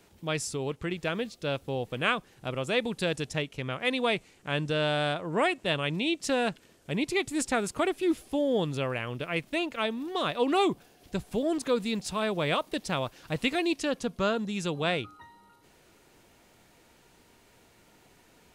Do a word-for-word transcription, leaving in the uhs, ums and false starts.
my sword pretty damaged uh, for, for now, uh, but I was able to, to take him out anyway, and uh, right then, I need to I need to get to this town. There's quite a few fawns around. I think I might... Oh, no! The fawns go the entire way up the tower. I think I need to, to burn these away.